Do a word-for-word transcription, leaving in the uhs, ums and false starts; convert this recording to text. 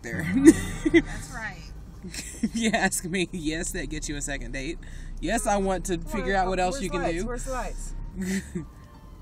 there. That's right. You ask me, yes, that gets you a second date. Yes, I want to figure out what else you can do. Where's the lights?